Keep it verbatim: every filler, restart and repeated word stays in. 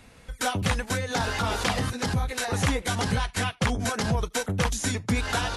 Block in the red light, uh, shots in the parking lot. Shit, got my black cock, blue money, motherfucker. Don't you see the big light?